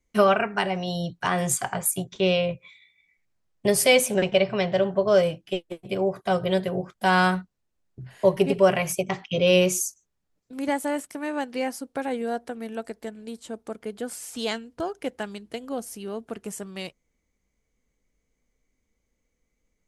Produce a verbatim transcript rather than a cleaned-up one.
peor para mi panza, así que no sé si me querés comentar un poco de qué te gusta o qué no te gusta, o qué Mi- tipo de recetas querés. Mira, ¿sabes qué me vendría súper ayuda también lo que te han dicho? Porque yo siento que también tengo SIBO porque se me